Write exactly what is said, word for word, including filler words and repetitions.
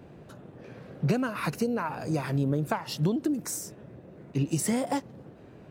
جمع حاجتين يعني ما ينفعش، دونت ميكس. الإساءة